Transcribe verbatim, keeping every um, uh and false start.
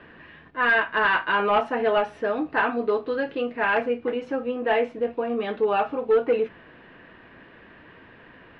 A, a, a nossa relação, tá? Mudou tudo aqui em casa e por isso eu vim dar esse depoimento. O Afrogota, ele